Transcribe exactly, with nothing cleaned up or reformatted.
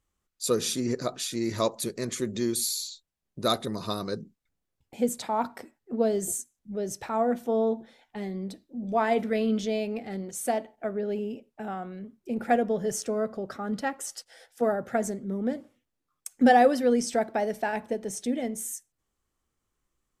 So she she helped to introduce Doctor Muhammad. His talk was was powerful and wide-ranging and set a really um, incredible historical context for our present moment. But I was really struck by the fact that the students